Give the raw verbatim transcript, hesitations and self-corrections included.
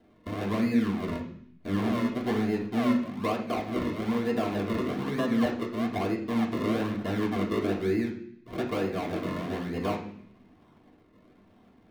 un po' come dire, tu basta, non le donne, non mi metto su un po' di tempo, non mi tengo come dovrebbe io, e poi le donne, non le do.